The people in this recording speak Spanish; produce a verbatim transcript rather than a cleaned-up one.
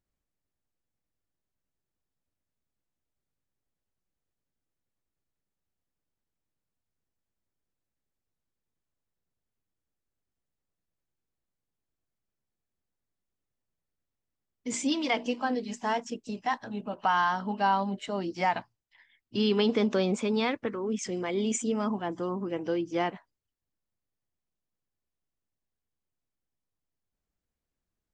Sí, mira que cuando yo estaba chiquita, mi papá jugaba mucho billar y me intentó enseñar, pero uy, soy malísima jugando, jugando billar.